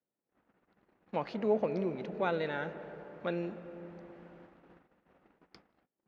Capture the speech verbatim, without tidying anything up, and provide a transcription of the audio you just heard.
หมอคิดดูว่าผมต้องอยู่อย่างนี้ทุกวันเลยนะมัน